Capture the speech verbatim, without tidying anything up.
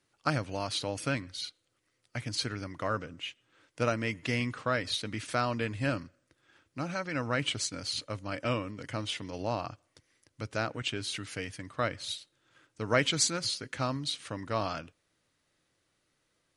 I have lost all things. I consider them garbage, that I may gain Christ and be found in him, not having a righteousness of my own that comes from the law, but that which is through faith in Christ, the righteousness that comes from God.